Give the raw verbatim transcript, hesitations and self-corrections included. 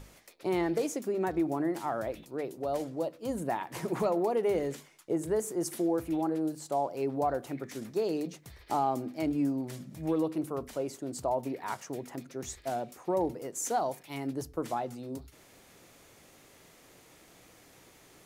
And basically you might be wondering, all right, great, well, what is that? Well, what it is, is this is for if you wanted to install a water temperature gauge um, and you were looking for a place to install the actual temperature uh, probe itself, and this provides you